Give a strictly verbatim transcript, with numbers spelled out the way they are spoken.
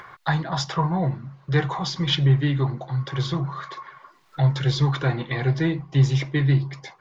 Ein Astronom, der kosmische Bewegung untersucht, untersucht eine Erde, die sich bewegt.